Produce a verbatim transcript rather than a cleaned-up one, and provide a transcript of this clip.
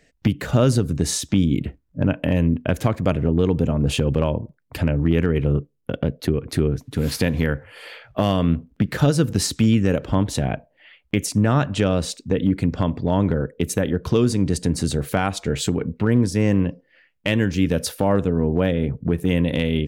because of the speed, and and I've talked about it a little bit on the show, but I'll kind of reiterate a, a, to a, to a, to an extent here. Um, because of the speed that it pumps at, it's not just that you can pump longer; it's that your closing distances are faster. So it brings in energy that's farther away within a